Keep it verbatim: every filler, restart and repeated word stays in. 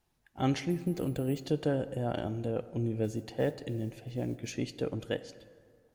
Anschließend unterrichtete er an der Universität in den Fächern Geschichte und Recht.